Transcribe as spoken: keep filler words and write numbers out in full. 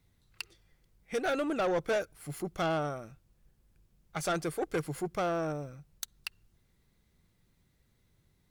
Henanum na wope fufu pa. Asante fo pe fufu pa.